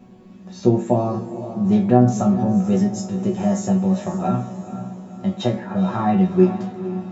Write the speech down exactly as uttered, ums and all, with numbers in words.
So far, they've done some home visits to take hair samples from her and check her height and weight.